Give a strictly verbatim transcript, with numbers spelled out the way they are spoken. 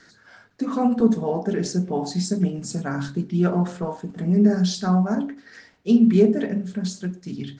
Toegang tot water is 'n basiese mensenreg. Die D A vra vir dringende herstelwerk en beter infrastruktuur